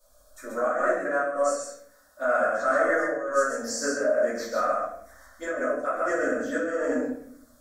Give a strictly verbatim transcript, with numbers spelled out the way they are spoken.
to ride that bus, uh, tire works, and sit at that big stop. You know, I'm giving a million